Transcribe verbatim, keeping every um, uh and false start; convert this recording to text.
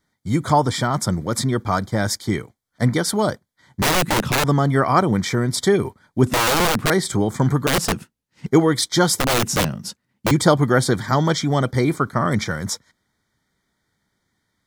You call the shots on what's in your podcast queue. And guess what? Now you can call them on your auto insurance too with the Low Price tool from Progressive. It works just the way it sounds. You tell Progressive how much you want to pay for car insurance,